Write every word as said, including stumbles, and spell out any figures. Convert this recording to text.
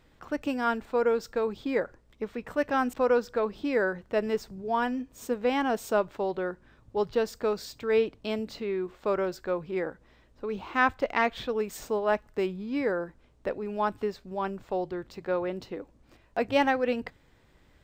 clicking on Photos Go Here. If we click on Photos Go Here, then this one Savannah subfolder will just go straight into Photos Go Here. So we have to actually select the year that we want this one folder to go into. Again, I would encourage